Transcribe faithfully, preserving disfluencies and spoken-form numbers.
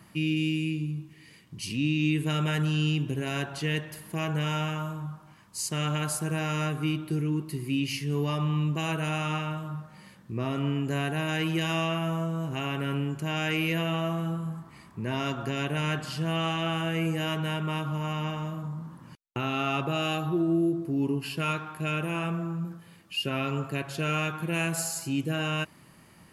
Jivamani Brajetfana Sahasra Vitrut Vishwambara Mandaraya Anantaya Nagarajaya Namaha Abahu Purushakaram Shankachakra Siddha